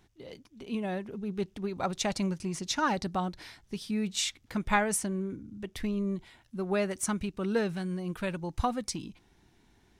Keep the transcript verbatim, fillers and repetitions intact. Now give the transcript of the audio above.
you know, we, we I was chatting with Lisa Chyatt about the huge comparison between the way that some people live and the incredible poverty.